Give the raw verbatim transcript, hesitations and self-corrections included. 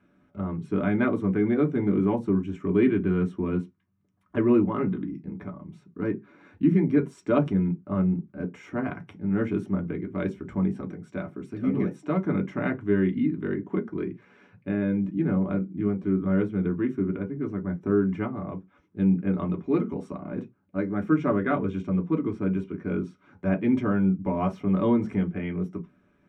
Um, so and that was one thing. The other thing that was also just related to this was I really wanted to be in comms, right? You can get stuck in on a track. And inertia is my big advice for twenty-something staffers. Like totally. You can get stuck on a track very very quickly. And, you know, I, you went through my resume there briefly, but I think it was like my third job in, in on the political side. Like my first job I got was just on the political side just because that intern boss from the Owens campaign was the